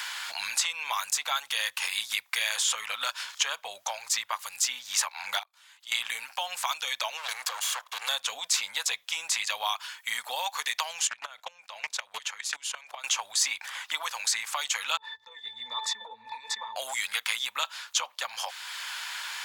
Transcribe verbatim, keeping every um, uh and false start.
五千萬之間嘅企業嘅稅率呢，進一步降至百分之二十五噶。而聯邦反對黨領袖索頓呢，早前一直堅持就話，如果佢哋當選呢，工黨就會取消相關措施，亦會同時廢除啦對營業額超過五千萬澳元嘅企業啦作任何